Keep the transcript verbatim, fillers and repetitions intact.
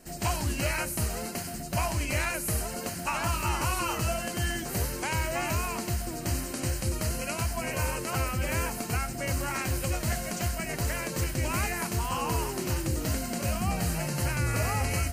Oh yes, oh yes. Ajá, ajá. You know what going on now, yeah? Long be right. So let's take a trip when you can't drink it, yeah. Oh,